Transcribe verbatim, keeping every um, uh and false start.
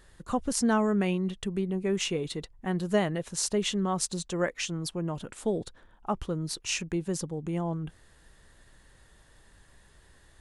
The coppice now remained to be negotiated, and then, if the station-master's directions were not at fault, uplands should be visible beyond.